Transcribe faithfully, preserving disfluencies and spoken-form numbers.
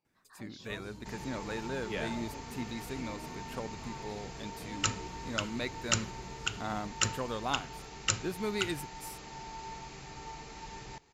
to They Live, because you know They Live, yeah. they use T V signals to control the people and to you know make them um, control their lives. This movie is